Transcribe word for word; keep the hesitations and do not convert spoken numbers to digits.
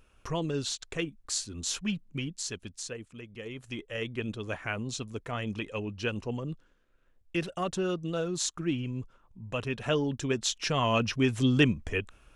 promised cakes and sweetmeats if it safely gave the egg into the hands of the kindly old gentleman. It uttered no scream, but it held to its charge with limpet